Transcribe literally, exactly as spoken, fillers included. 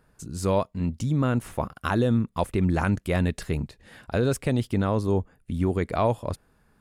Sorten, die man vor allem auf dem Land gerne trinkt. Also das kenne ich genauso wie Jorik auch aus